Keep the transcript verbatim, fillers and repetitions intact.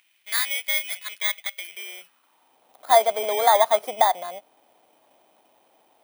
หน้านี้ก็เหมือนทำตัวปกติดีใครจะไปรู้ล่ะว่าเขาคิดแบบนั้น